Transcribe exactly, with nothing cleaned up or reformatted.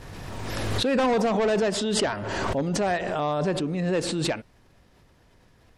所以当我再回来再思想，我们在呃在主面前在思想。